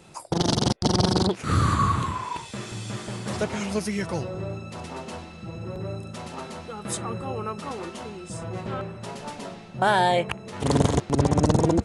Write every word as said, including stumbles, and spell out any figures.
Step out of the vehicle. I'm going, I'm going, please. Bye.